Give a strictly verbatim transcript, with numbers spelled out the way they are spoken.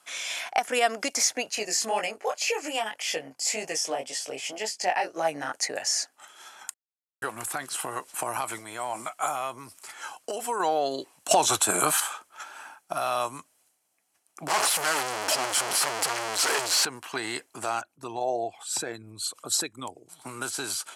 Ephraim, good to speak to you this morning. What's your reaction to this legislation? Just to outline that to us. Governor, thanks for, for having me on. Um, overall, positive. Um, what's very important sometimes is simply that the law sends a signal, and this is